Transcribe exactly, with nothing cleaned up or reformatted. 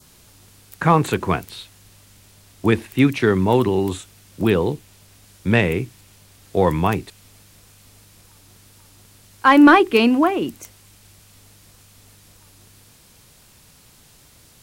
Consequence. With future modals will, may, or might. I might gain weight.